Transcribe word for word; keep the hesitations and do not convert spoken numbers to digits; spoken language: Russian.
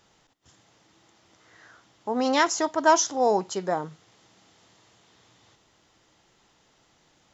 у меня все подошло у тебя